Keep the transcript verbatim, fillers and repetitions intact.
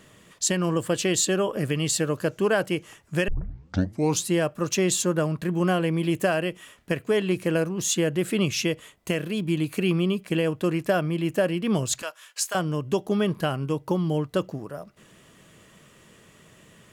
Se non lo facessero e venissero catturati, verrebbero posti a processo da un tribunale militare per quelli che la Russia definisce terribili crimini che le autorità militari di Mosca stanno documentando con molta cura.